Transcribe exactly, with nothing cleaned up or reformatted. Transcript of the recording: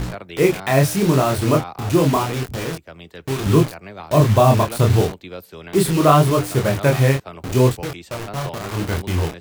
एक ऐसी मुलाजमत जो मारिफ है, लुत्फ और बामकसद हो। इस मुलाजमत से बेहतर है जो करती हो।